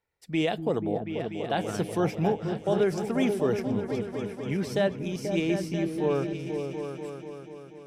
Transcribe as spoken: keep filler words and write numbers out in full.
To be equitable, that's the first move. Well, there's three first moves. You said E C A C for